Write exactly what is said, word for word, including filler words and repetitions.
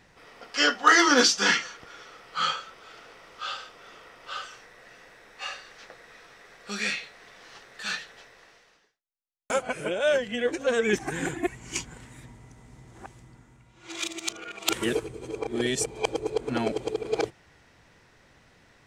I can't breathe in this thing. Okay, good. Hey, get her planted. Please, no.